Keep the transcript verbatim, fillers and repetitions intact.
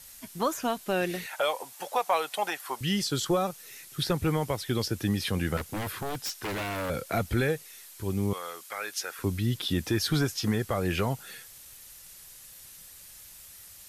Bonsoir Paul. Alors, pourquoi parle-t-on des phobies ce soir? Tout simplement parce que dans cette émission du vingt-neuf août, Stella appelait pour nous euh, parler de sa phobie qui était sous-estimée par les gens.